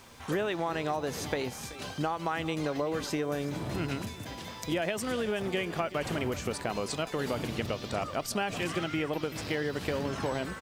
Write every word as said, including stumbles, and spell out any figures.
Really wanting all this space, not minding the lower ceiling. Mm-hmm. Yeah, he hasn't really been getting caught by too many Witch Twist combos, so don't have to worry about getting gimped off the top. Up smash is going to be a little bit scarier of a kill for him.